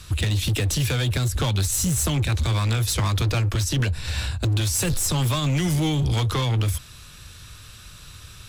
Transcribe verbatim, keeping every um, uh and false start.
qualificatif avec un score de six cent quatre-vingt-neuf sur un total possible de sept cent vingt, nouveaux records de